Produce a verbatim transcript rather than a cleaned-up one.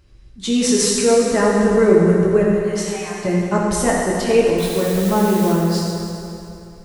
Jesus strode down the room with the whip in his hand and upset the tables where the money was.